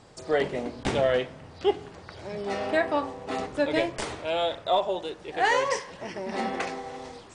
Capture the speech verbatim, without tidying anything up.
It's breaking. Sorry. Oh, yeah. Careful. It's okay. okay. Uh, I'll hold it if it breaks.